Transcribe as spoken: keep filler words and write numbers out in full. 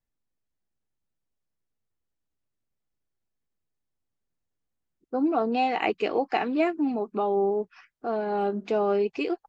Đúng rồi, nghe lại kiểu cảm giác một bầu ờ, trời ký ức